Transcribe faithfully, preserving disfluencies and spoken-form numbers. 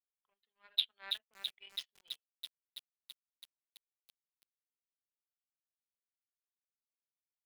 Continuare a suonare con Against Me.